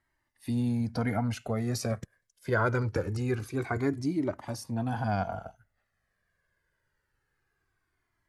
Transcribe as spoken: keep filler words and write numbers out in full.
في طريقة مش كويسة، في عدم تقدير، في الحاجات دي لا، حاسس ان انا